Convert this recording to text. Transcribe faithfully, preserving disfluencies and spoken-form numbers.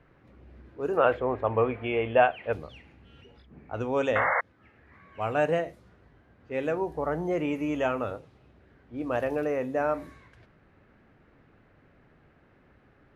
ഒരു നാശവും സംഭവിക്കുകയില്ല എന്ന്. അതുപോലെ വളരെ ചിലവ് കുറഞ്ഞ രീതിയിലാണ് ഈ മരങ്ങളെയെല്ലാം